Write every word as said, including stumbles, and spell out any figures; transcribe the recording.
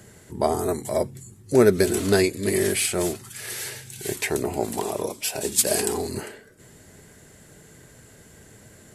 bottom up would have been a nightmare, so I turned the whole model upside down.